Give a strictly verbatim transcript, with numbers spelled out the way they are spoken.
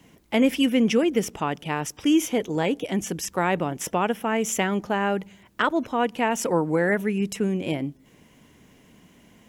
And if you've enjoyed this podcast, please hit like and subscribe on Spotify, SoundCloud, Apple Podcasts, or wherever you tune in.